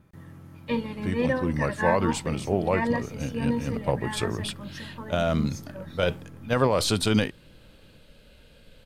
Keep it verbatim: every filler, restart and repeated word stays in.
People, including my father, spent his whole life in, in, in the public service. Um, but nevertheless, it's an